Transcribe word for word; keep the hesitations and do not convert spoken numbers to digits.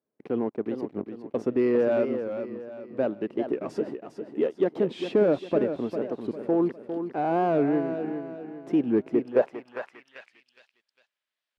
Kan åka bicykel. Alltså det är väldigt lite. Alltså, jag, jag kan köpa det på något sätt också. Folk är tillräckligt